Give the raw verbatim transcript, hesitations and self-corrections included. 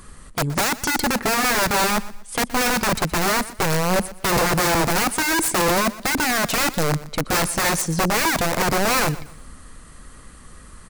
and wrapped into the green leather, separated into various bales, and over dancing and singing, eating and drinking, to Graciosa's wonder and delight.